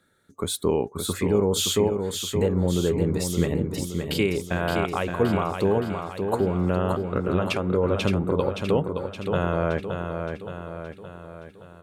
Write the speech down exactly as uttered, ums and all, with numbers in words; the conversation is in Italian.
questo, questo filo rosso, filo rosso del mondo degli investimenti, investimenti che, che eh, hai colmato, colmato con, con lanciando, lanciando un prodotto, prodotto eh, eh, eh,